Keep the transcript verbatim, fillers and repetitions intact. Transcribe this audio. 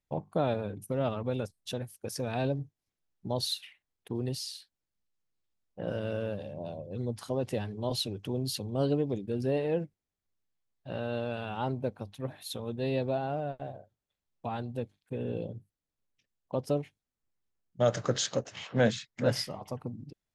أتوقع الفرق العربية اللي هتشارك في كأس العالم مصر، تونس، آه المنتخبات يعني مصر، تونس، المغرب، الجزائر. آه عندك هتروح السعودية بقى، وعندك آه قطر. ما اعتقدش قطر. ماشي بس ماشي. أعتقد